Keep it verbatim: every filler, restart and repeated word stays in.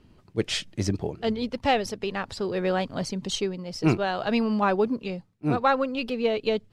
which is important. And the parents have been absolutely relentless in pursuing this as mm. well. I mean, why wouldn't you? Mm. Why wouldn't you give your, your